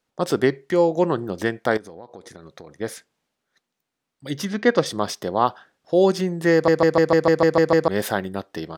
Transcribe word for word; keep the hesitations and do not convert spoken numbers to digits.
まず別表 ごのに の全体像はこちらの通りです。位置づけとしましては、法人税の明細になっています。